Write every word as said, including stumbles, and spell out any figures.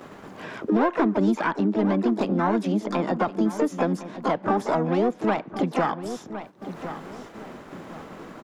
More companies are implementing technologies and adopting systems that pose a real threat to jobs.